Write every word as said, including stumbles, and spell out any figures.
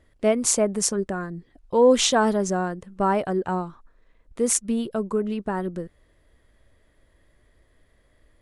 Then said the Sultan, O Shahrazad, by Allah, this be a goodly parable.